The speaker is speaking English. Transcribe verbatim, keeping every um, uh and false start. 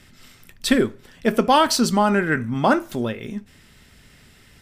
Two, if the box is monitored monthly,